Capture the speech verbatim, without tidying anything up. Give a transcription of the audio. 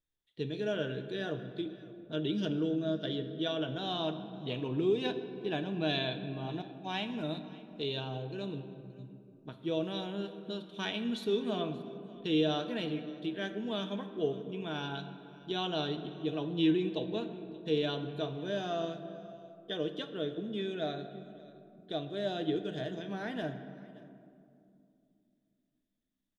Thì mấy cái đó là cái là tiêu, là điển hình luôn, ờ, tại vì do là nó dạng đồ lưới á, với lại nó mềm mà nó thoáng nữa, thì ờ, cái đó mình mặc vô nó nó, nó thoáng, nó sướng hơn. Thì ờ, cái này thì thiệt ra cũng ờ, không bắt buộc, nhưng mà do là vận động nhiều liên tục á, thì ờ, mình cần phải ờ, trao đổi chất, rồi cũng như là cần phải ờ, giữ cơ thể thoải mái nè.